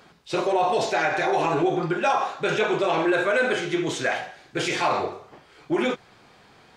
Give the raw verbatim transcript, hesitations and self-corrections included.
سرقوا لابوست تاع تاع وهران هو بن بله باش جابوا دراهم من لافلان باش يجيبوا سلاح باش يحاربوا. وليو